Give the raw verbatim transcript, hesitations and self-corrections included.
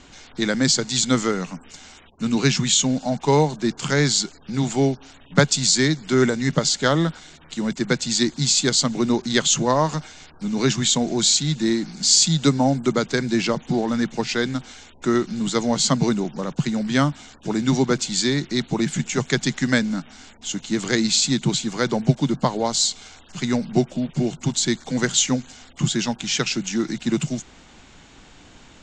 et la messe à dix-neuf heures. Nous nous réjouissons encore des treize nouveaux baptisés de la nuit pascale qui ont été baptisés ici à Saint-Bruno hier soir. Nous nous réjouissons aussi des six demandes de baptême déjà pour l'année prochaine que nous avons à Saint-Bruno. Voilà, prions bien pour les nouveaux baptisés et pour les futurs catéchumènes. Ce qui est vrai ici est aussi vrai dans beaucoup de paroisses. Prions beaucoup pour toutes ces conversions, tous ces gens qui cherchent Dieu et qui le trouvent.